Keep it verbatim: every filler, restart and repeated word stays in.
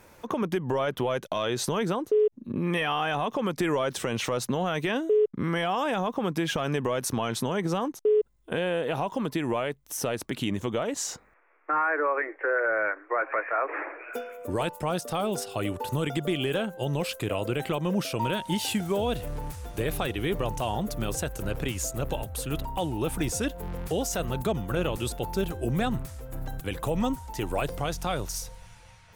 Jeg har kommet til Bright White Eyes nå, ikke sant? Ja, jeg har kommet til Right French Fries nå, har jeg ikke? Ja, jeg har kommet til Shiny Bright Smiles nå, ikke sant? Eh, jeg har kommet til Right Size Bikini for Guys. Nei, du har ringt uh, Right Price Tiles. Right Price Tiles har gjort Norge billigere og norsk radioreklame morsommere i tjue år. Det feirer vi blant annet med å sette ned prisene på absolutt alle fliser og sende gamle radiospotter om igjen. Velkommen til Right Price Tiles.